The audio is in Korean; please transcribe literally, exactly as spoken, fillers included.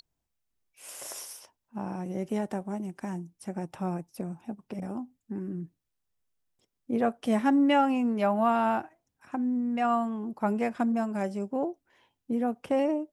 아, 예리하다고 하니까 제가 더 좀 해볼게요. 음, 이렇게 한 명인 영화, 한 명, 관객 한 명 가지고 이렇게